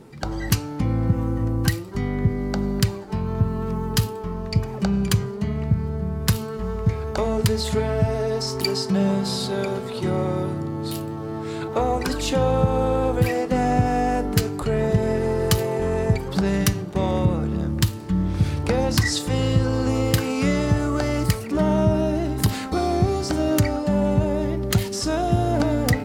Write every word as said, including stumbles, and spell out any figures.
All this restlessness of yours, all the children and the crippling boredom, guess it's filling you with life. Where's the line? So